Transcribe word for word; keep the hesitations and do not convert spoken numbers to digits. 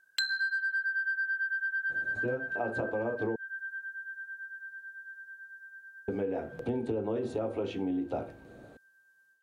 Ați apărat România. Printre noi se află și militari.